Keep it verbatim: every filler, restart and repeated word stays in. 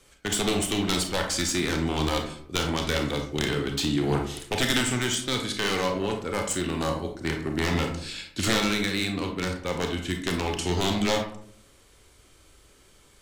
Högsta domstolens praxis är en månad och det har man ändrat på i över tio år. Vad tycker du som lyssnar att vi ska göra åt rattfyllorna och det problemet? Du får ringa in och berätta vad du tycker noll två hundra